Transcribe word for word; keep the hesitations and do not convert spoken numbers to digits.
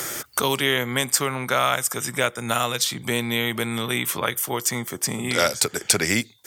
go there and mentor them guys because he got the knowledge. He been there. He been in the league for like fourteen, fifteen years. Uh, to, the, to the Heat?